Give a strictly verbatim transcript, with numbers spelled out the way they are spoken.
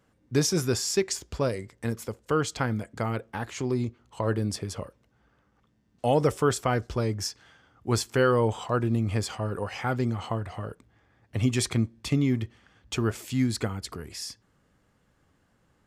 This is the sixth plague, and it's the first time that God actually hardens his heart. All the first five plagues was Pharaoh hardening his heart or having a hard heart, and he just continued to refuse God's grace.